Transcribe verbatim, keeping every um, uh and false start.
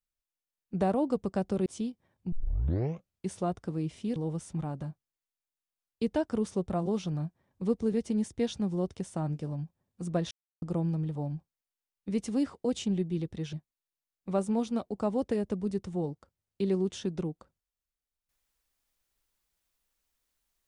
Дорога, по которой идти, и сладкого эфира смрада. Итак, русло проложено, вы плывете неспешно в лодке с ангелом, с большим огромным львом. Ведь вы их очень любили прежде. Возможно, у кого-то это будет волк или лучший друг.